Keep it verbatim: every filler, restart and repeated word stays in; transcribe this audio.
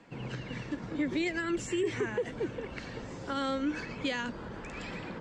Your Vietnam Sea hat. um, yeah.